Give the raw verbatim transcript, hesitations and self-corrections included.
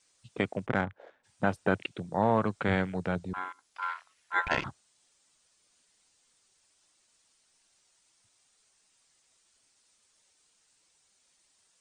Quer comprar na cidade que tu mora ou quer mudar de. Aí.